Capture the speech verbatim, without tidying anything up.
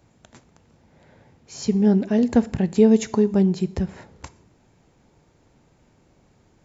семен альтов про девочку и бандитов